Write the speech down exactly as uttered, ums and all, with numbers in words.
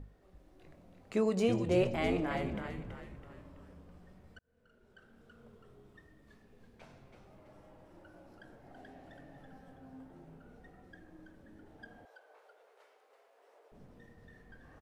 Q G is day and night.